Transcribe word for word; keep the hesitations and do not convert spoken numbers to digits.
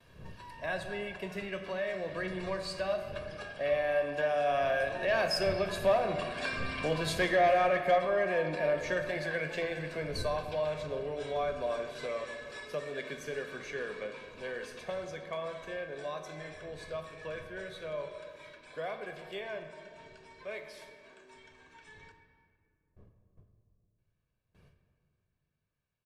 As we continue to play, we'll bring you more stuff, and uh, yeah, so it looks fun. We'll just figure out how to cover it, and, and I'm sure things are going to change between the soft launch and the worldwide launch, so something to consider for sure. But there's tons of content and lots of new cool stuff to play through, so grab it if you can. Thanks.